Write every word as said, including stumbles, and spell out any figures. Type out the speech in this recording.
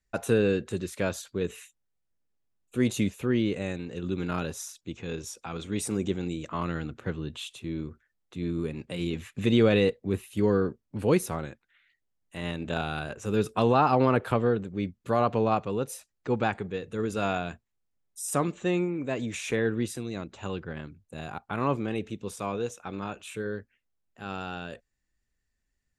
to to discuss with three two three and Illuminatus, because I was recently given the honor and the privilege to do an a video edit with your voice on it. And uh, so there's a lot I want to cover that we brought up a lot, but let's go back a bit. There was a something that you shared recently on Telegram that I don't know if many people saw this. I'm not sure uh,